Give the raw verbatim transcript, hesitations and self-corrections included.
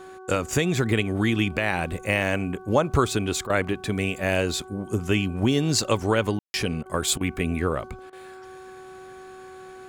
uh, things are getting really bad. And one person described it to me as the winds of revolution are sweeping Europe.